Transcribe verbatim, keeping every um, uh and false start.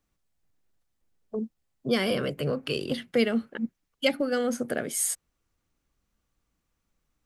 Ya, ya me tengo que ir, pero ya jugamos otra vez.